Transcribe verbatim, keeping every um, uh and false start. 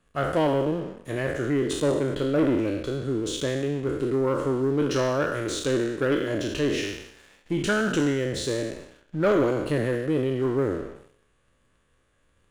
I followed him, and after he had spoken to Lady Linton, who was standing with the door of her room ajar in a state of great agitation, he turned to me and said, "No one can have been in your room."